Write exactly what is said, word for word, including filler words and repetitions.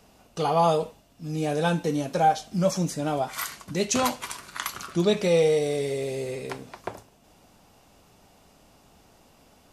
clavado, ni adelante ni atrás, no funcionaba. De hecho, tuve que